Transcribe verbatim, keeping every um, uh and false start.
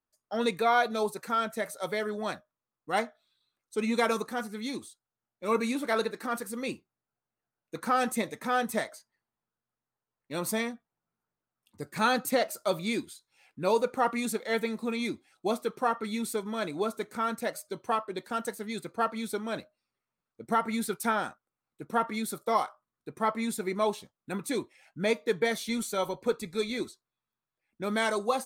only God knows the context of everyone, right? So you got to know the context of use. In order to be useful, I got to look at the context of me. The content, the context. You know what I'm saying? The context of use. Know the proper use of everything, including you. What's the proper use of money? What's the context, the proper, the context of use, the proper use of money, the proper use of time, the proper use of thought, the proper use of emotion. Number two, make the best use of or put to good use. No matter what